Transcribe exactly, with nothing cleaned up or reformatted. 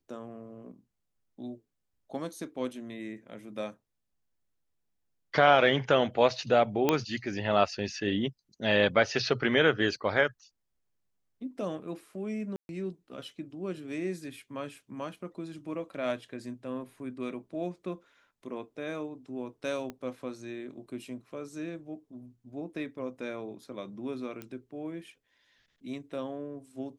Então, o, como é que você pode me ajudar? Cara, então, posso te dar boas dicas em relação a isso aí. É, vai ser sua primeira vez, correto? Então, eu fui no Rio, acho que duas vezes, mas mais para coisas burocráticas. Então, eu fui do aeroporto pro hotel, do hotel para fazer o que eu tinha que fazer, vo- voltei pro hotel, sei lá, duas horas depois. E então,